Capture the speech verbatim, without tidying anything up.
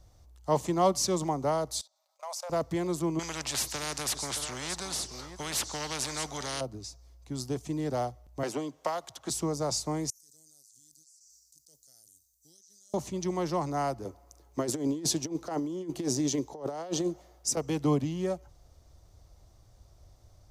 Ao final de seus mandatos, não será apenas o número de estradas construídas ou escolas inauguradas que os definirá, mas o impacto que suas ações terão nas vidas que tocarem. Hoje não é o fim de uma jornada, mas o início de um caminho que exige coragem, sabedoria,